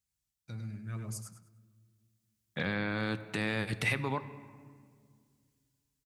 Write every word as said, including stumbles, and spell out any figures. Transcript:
تمام، يلا اسأل. أه ت- تحب برضه